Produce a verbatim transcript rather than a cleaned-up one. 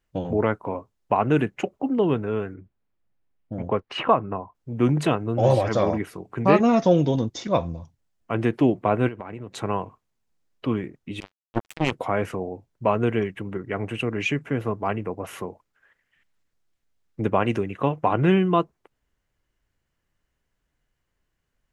어, 뭐랄까, 마늘에 조금 넣으면은 어. 뭔가 티가 안 나. 넣는지 안 어, 넣는지 잘 맞아. 모르겠어. 근데, 하나 정도는 티가 안 나. 아, 근데 또 마늘을 많이 넣잖아. 또 이제 이 과해서 마늘을 좀 양 조절을 실패해서 많이 넣어봤어. 근데 많이 넣으니까 마늘 맛